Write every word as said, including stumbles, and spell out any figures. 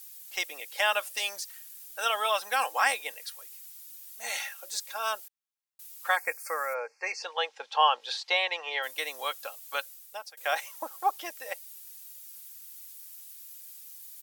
keeping account of things. And then I realized I'm going away again next week. Man, I just can't crack it for a decent length of time, just standing here and getting work done. But that's okay. We'll get there.